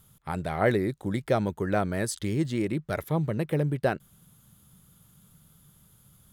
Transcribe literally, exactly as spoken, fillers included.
அந்த ஆளு குளிக்காம கொள்ளாம ஸ்டேஜ் ஏறி பெர்ஃபார்ம் பண்ண கிளம்பிட்டான்.